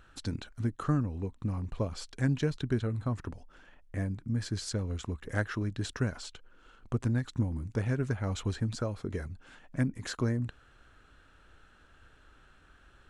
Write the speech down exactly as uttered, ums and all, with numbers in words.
The Colonel looked nonplussed and just a bit uncomfortable, and Missus Sellers looked actually distressed. But the next moment the head of the house was himself again, and exclaimed,